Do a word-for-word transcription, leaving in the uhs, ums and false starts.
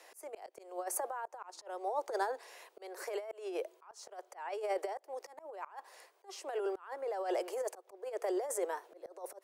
خمسمائة وسبعة عشر مواطنا من خلال عشرة عيادات متنوعة تشمل المعامل والأجهزة الطبية اللازمة، بالإضافة